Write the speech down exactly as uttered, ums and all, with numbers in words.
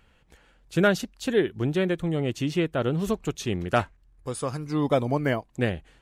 지난 십칠일 문재인 대통령의 지시에 따른 후속 조치입니다. 벌써 한 주가 넘었네요. 네.